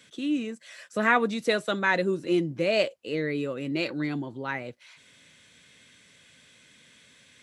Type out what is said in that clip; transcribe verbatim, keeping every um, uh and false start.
kids. So how would you tell somebody who's in that area or in that realm of life